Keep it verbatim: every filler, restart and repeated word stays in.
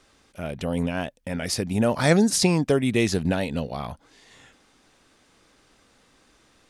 uh, during that. And I said, you know, I haven't seen thirty Days of Night in a while.